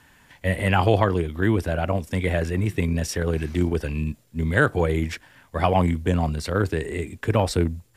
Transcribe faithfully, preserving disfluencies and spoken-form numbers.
And, and I wholeheartedly agree with that. I don't think it has anything necessarily to do with a n- numerical age or how long you've been on this earth. It, it could also